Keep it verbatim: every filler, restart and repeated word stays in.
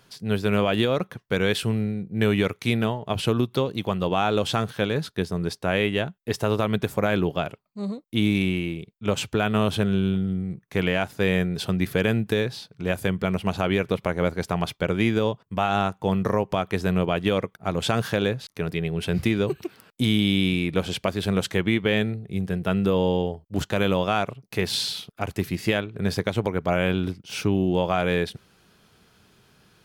no es de Nueva York, pero es un neoyorquino absoluto, y cuando va a Los Ángeles, que es donde está ella, está totalmente fuera de lugar. Uh-huh. Y los planos en que le hacen son diferentes, le hacen planos más abiertos para que veas que está más perdido, va con ropa que es de Nueva York a Los Ángeles, que no tiene ningún sentido. Y los espacios en los que viven, intentando buscar el hogar, que es artificial en este caso, porque para él su hogar es